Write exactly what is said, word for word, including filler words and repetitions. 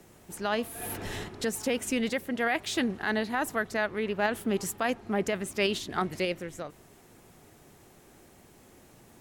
Life just takes you in a different direction, and it has worked out really well for me despite my devastation on the day of the result.